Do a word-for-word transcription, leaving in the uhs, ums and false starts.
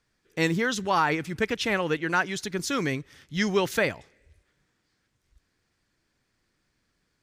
And here's why. If you pick a channel that you're not used to consuming, you will fail.